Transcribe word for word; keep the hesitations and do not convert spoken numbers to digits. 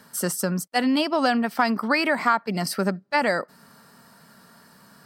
systems that enable them to find greater happiness with a better